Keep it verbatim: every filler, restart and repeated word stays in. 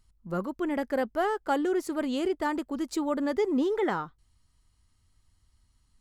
வகுப்பு நடக்கறப்ப கல்லூரி சுவர் ஏறித் தாண்டி குதிச்சு ஓடுனது நீங்களா?